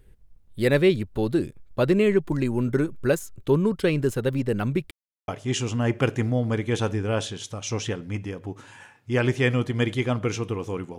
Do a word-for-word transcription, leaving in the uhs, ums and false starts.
எனவே இப்போது பதினேழு புள்ளி ஒன்று ப்ளஸ் தொண்ணூற்று ஐந்து சதவீத நம்பிக்கை. Υπάρχει ίσως να υπερτιμώ μερικές αντιδράσεις στα social media που η αλήθεια είναι ότι μερικοί κάνουν περισσότερο θόρυβο.